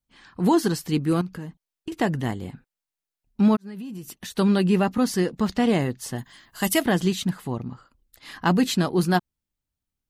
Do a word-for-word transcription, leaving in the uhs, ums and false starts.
возраст ребенка и так далее. Можно видеть, что многие вопросы повторяются, хотя в различных формах. Обычно, узнав